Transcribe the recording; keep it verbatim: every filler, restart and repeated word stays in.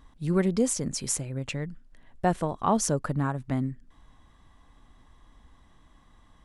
You were at a distance, you say, Richard. Bethel also could not have been.